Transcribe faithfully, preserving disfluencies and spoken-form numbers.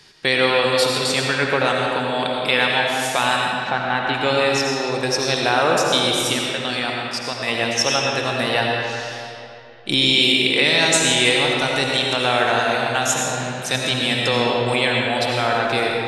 pero nosotros siempre recordamos cómo éramos fan, fanáticos de, su, de sus helados y siempre nos íbamos con ella, solamente con ella. Y es así, es bastante lindo, la verdad, es una se- un sentimiento muy hermoso, la verdad, que